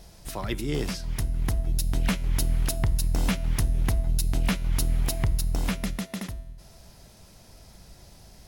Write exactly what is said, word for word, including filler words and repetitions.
five years.